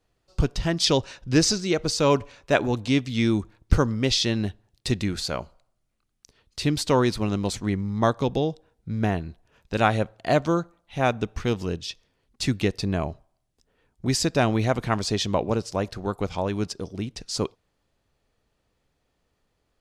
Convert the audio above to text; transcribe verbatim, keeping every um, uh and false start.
potential, this is the episode that will give you permission to do so. Tim Storey is one of the most remarkable men that I have ever had the privilege to get to know. We sit down, we have a conversation about what it's like to work with Hollywood's elite. So